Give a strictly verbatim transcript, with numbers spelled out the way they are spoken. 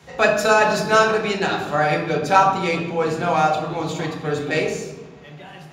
But uh, just not going to be enough. All right, here we go. Top of the eighth, boys. No odds. We're going straight to first base.